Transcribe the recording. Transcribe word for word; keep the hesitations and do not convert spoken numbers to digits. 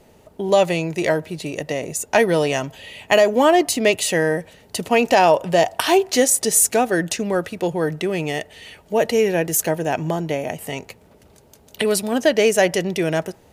loving the R P G a days. I really am. And I wanted to make sure to point out that I just discovered two more people who are doing it. What day did I discover that? Monday, I think. It was one of the days I didn't do an episode.